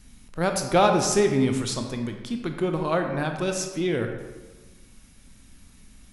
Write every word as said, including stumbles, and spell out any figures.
Perhaps God is saving you for something, but keep a good heart and have less fear.